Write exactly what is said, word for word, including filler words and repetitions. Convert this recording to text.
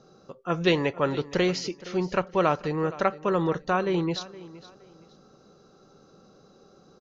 Avvenne quando Tracy fu intrappolata in una trappola mortale e inespugnabile.